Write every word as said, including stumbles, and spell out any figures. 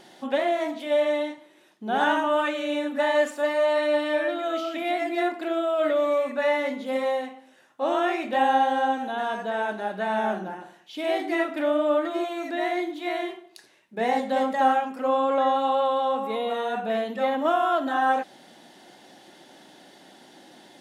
Będzie na moim weselu, świętym królu będzie. Oj, dana, dana, dana, świętym królu będzie. Będą tam królowie, będzie monarch.